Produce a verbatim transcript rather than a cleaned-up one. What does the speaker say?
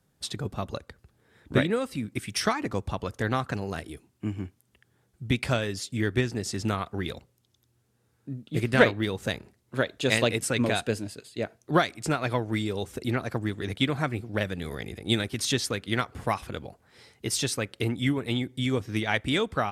to go public. But right. you know, if you if you try to go public, they're not going to let you mm-hmm. because your business is not real. Like, it's not right. a real thing. Right, just and like it's like most a, businesses, yeah. Right, it's not like a real thing. You're not like a real, like you don't have any revenue or anything. You know, like it's just like you're not profitable. It's just like, and you and you you have the I P O process.